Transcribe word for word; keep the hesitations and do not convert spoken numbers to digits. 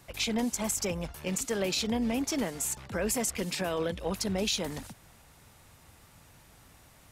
Inspection and testing, installation and maintenance, process control and automation,